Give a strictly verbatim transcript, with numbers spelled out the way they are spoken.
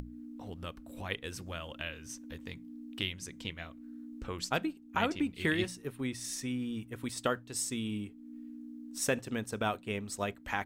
holding up quite as well as I think games that came out post. I'd be I would be curious if we see if we start to see sentiments about games like Pac